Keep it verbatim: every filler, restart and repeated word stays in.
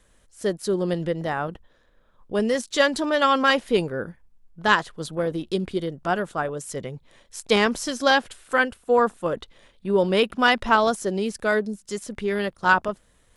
said Suleiman bin Daud. "When this gentleman on my finger," that was where the impudent butterfly was sitting, "stamps his left front forefoot, you will make my palace and these gardens disappear in a clap of